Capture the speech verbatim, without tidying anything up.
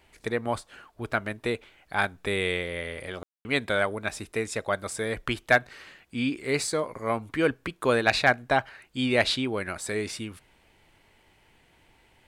extremos justamente ante el rendimiento de alguna asistencia cuando se despistan, y eso rompió el pico de la llanta y de allí, bueno, se desinfló